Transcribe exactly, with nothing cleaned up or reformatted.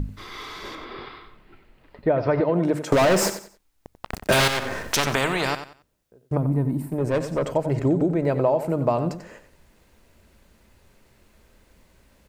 Ja, es war hier Only Live Twice. Äh, John Barry hat mal wieder, wie ich finde, selbst übertroffen. Ich lobe ihn ja am laufenden Band.